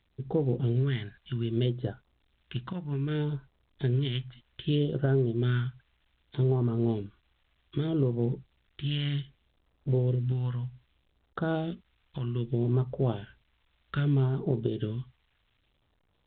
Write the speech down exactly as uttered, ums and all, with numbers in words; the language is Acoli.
kikopo angwen i wi meja kikopo ma angec tye rangi ma angom angom ma olubo tye buruburu ka olubo makwar ka ma obedo